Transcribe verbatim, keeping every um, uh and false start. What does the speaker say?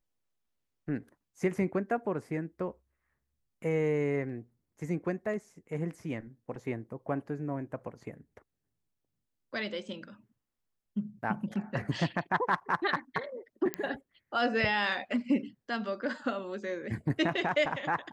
Mm, Si el cincuenta por ciento, em, si cincuenta es, es el cien por ciento, ¿cuánto es noventa por ciento? Cuarenta y cinco. Ah, O sea, tampoco abuses.